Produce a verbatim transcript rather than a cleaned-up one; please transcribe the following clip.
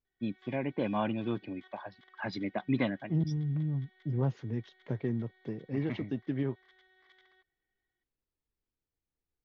に釣られて、周りの同期もいっぱいはじ始めた、みたいな感うじでした。ん、いますね、きっかけになって。え、じゃあちょっと行ってみよう